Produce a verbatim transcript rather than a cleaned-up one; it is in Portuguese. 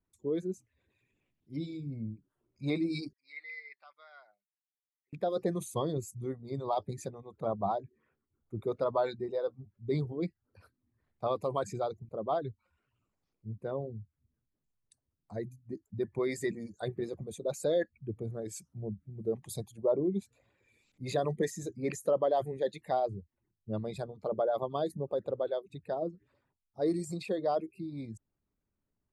coisas. E, e ele, e ele tava, ele tava tendo sonhos, dormindo lá, pensando no trabalho, porque o trabalho dele era bem ruim, tava traumatizado com o trabalho. Então, aí de- depois ele, a empresa começou a dar certo, depois nós mu- mudamos para o centro de Guarulhos, e já não precisa, e eles trabalhavam já de casa. Minha mãe já não trabalhava mais, meu pai trabalhava de casa. Aí eles enxergaram que